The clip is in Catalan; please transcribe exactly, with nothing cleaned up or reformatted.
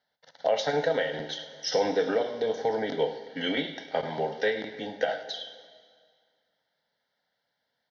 Els tancaments són de bloc de formigó lluït amb morter i pintats.